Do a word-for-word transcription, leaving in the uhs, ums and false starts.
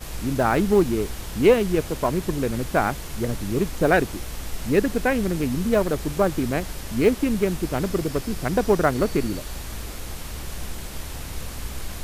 இந்த IOA AIFF அமைப்புகளை நினைச்சா எனக்கு எரிச்சலா இருக்கு. எதுக்கு தான் இவனுங்க இந்தியாவோட ஃபுட்பால் டீமை ஏசியன் கேம்ஸுக்கு அனுப்புறதை பத்தி சண்டை போடுறாங்களோ தெரியல.